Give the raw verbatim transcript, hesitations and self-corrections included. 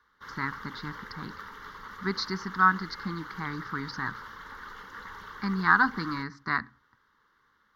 step that you have to take. Which disadvantage can you carry for yourself? And the other thing is that